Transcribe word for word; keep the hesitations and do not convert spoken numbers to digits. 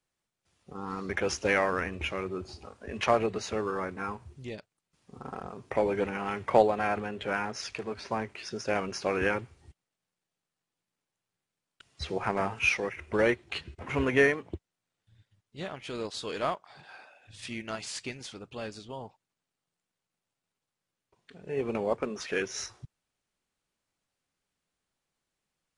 uh, because they are in charge of the in charge of the server right now. Yeah. Uh, probably gonna call an admin to ask. It looks like, since they haven't started yet. So we'll have a short break from the game. Yeah, I'm sure they'll sort it out. A few nice skins for the players as well. Even a weapons case.